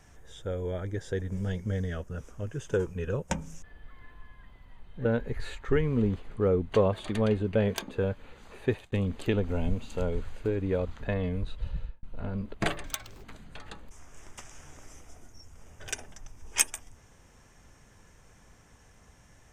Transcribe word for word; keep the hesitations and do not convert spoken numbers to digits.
so uh, I guess they didn't make many of them. I'll just open it up. They're extremely robust. It weighs about uh, fifteen kilograms, so thirty odd pounds, and